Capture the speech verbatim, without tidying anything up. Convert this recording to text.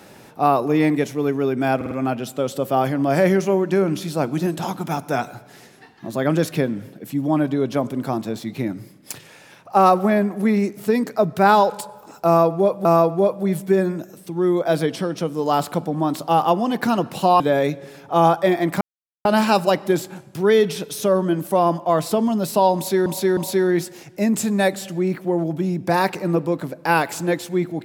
Uh, Leanne gets really, really mad when I just throw stuff out here. I'm like, hey, here's what we're doing. She's like, we didn't talk about that. I was like, I'm just kidding. If you want to do a jumping contest, you can. Uh, when we think about uh, what uh, what we've been through as a church over the last couple months, uh, I want to kind of pause today uh, and, and kind of have like this bridge sermon from our Summer in the Psalm series into next week, where we'll be back in the book of Acts. Next week, we'll